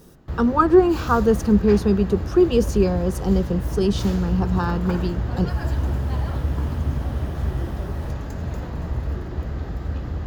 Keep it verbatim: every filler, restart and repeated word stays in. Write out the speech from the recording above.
I'm wondering how this compares maybe to previous years and if inflation might have had maybe an